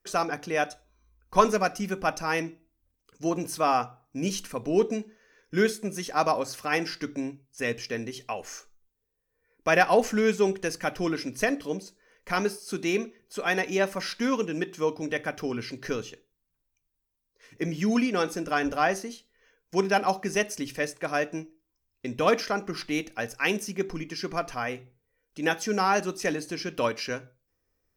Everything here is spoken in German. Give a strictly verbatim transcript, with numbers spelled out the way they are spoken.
erklärt. Konservative Parteien wurden zwar nicht verboten, lösten sich aber aus freien Stücken selbstständig auf. Bei der Auflösung des katholischen Zentrums kam es zudem zu einer eher verstörenden Mitwirkung der katholischen Kirche. Im Juli neunzehnhundertdreiunddreißig wurde dann auch gesetzlich festgehalten, in Deutschland besteht als einzige politische Partei die Nationalsozialistische Deutsche